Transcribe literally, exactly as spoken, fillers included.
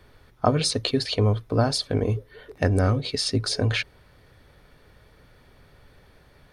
Others accused him of blasphemy, and now he seeks sanctuary.